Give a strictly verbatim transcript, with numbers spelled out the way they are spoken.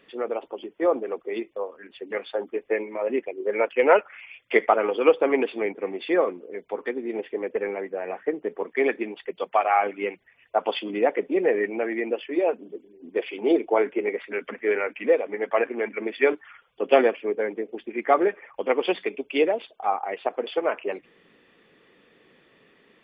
es una transposición de lo que hizo el señor Sánchez en Madrid a nivel nacional, que para nosotros también es una intromisión. ¿Por qué te tienes que meter en la vida de la gente? ¿Por qué le tienes que topar a alguien la posibilidad que tiene de en una vivienda suya de definir cuál tiene que ser el precio del alquiler? A mí me parece una intromisión total y absolutamente injustificable. Otra cosa es que tú quieras a, a esa persona que